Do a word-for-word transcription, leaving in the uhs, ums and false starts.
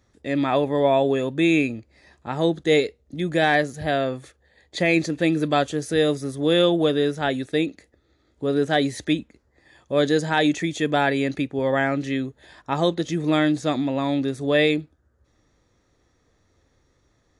and my overall well-being. I hope that you guys have changed some things about yourselves as well, whether it's how you think, whether it's how you speak, or just how you treat your body and people around you. I hope that you've learned something along this way.